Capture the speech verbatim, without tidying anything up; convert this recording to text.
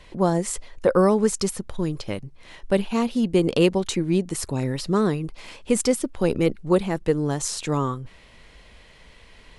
was, the Earl was disappointed, but had he been able to read the squire's mind, his disappointment would have been less strong.